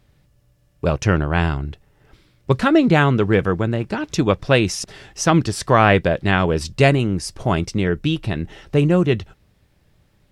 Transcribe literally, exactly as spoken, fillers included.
Well, turn around. Well, coming down the river, when they got to a place some describe it now as Denning's Point near Beacon, they noted